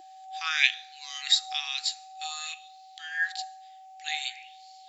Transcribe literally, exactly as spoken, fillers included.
I was at a bird play.